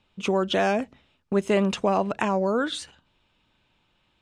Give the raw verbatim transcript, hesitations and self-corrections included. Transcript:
Georgia within twelve hours.